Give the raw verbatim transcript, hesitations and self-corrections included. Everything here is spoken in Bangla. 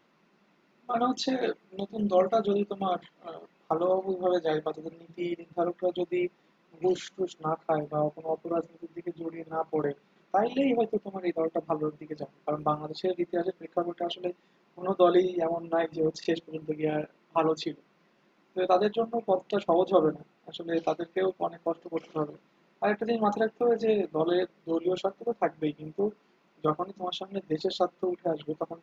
মানে হচ্ছে নতুন দলটা যদি তোমার আহ, ভালোভাবে যায় বা তাদের নীতি নির্ধারকরা যদি ঘুষ টুস না খায় বা কোনো অপরাজনীতির দিকে জড়িয়ে না পড়ে, তাইলেই হয়তো তোমার এই দলটা ভালোর দিকে যাবে। কারণ বাংলাদেশের ইতিহাসের প্রেক্ষাপটে আসলে কোনো দলই এমন নাই যে হচ্ছে শেষ পর্যন্ত গিয়ে আর ভালো ছিল। তো তাদের জন্য পথটা সহজ হবে না, আসলে তাদেরকেও অনেক কষ্ট করতে হবে। আর একটা জিনিস মাথায় রাখতে হবে যে দলের দলীয় স্বার্থ তো থাকবেই, কিন্তু যখনই তোমার সামনে দেশের স্বার্থ উঠে আসবে তখন